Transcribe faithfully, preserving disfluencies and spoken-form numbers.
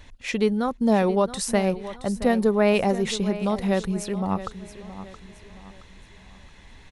She did not know what to say and turned away as if she had not heard his remark.